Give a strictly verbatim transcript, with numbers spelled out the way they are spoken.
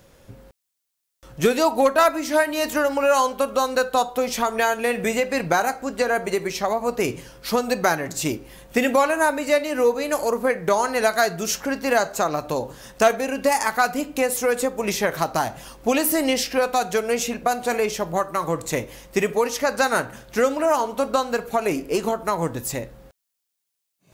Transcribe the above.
যদিও গোটা বিষয় নিয়ে তৃণমূলের অন্তর্দ্বন্দ্বের তথ্যই সামনে আনলেন বিজেপির ব্যারাকপুর জেলার বিজেপির সভাপতি সন্দীপ ব্যানার্জি। তিনি বলেন, আমি জানি রবিন ওরফে ডন এলাকায় দুষ্কৃতীরা চালাতো, তার বিরুদ্ধে একাধিক কেস রয়েছে পুলিশের খাতায়। পুলিশের নিষ্ক্রিয়তার জন্যই শিল্পাঞ্চলে এইসব ঘটনা ঘটছে। তিনি পরিষ্কার জানান, তৃণমূলের অন্তর্দ্বন্দ্বের ফলেই এই ঘটনা ঘটেছে।